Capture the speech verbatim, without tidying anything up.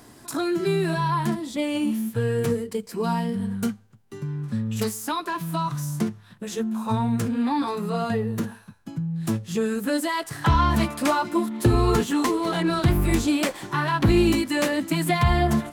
Entre nuages et feux d'étoiles, je sens ta force, je prends mon envol. Je veux être avec toi pour toujours et me réfugier à l'abri de tes ailes.